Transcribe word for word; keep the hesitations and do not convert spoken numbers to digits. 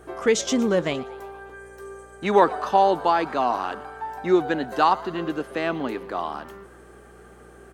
Christian living. You are called by God. You have been adopted into the family of God.